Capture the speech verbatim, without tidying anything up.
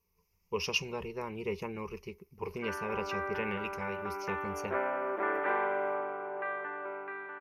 Osasungarri da nire jan neurritik burdinez aberatsak diren elikagai guztiak kentzea.